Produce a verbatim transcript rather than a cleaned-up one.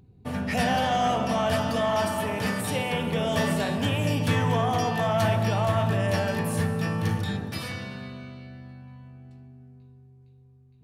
Hello, but I'm lost in its tangles. I need you on my garments.